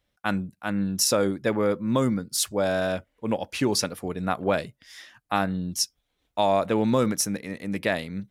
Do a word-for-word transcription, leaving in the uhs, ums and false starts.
And and so there were moments where, or not a pure centre forward in that way, and uh, there were moments in the in, in the game